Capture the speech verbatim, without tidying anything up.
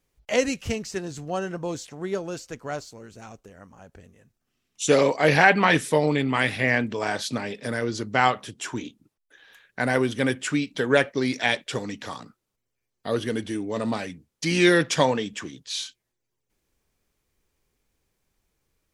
Eddie Kingston is one of the most realistic wrestlers out there, in my opinion. So I had my phone in my hand last night, and I was about to tweet. And I was going to tweet directly at Tony Khan. I was going to do one of my Dear Tony tweets.